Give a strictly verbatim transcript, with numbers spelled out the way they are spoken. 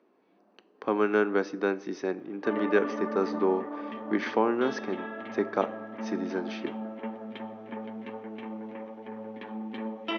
Permanent residence is an intermediate status though, which foreigners can take up citizenship.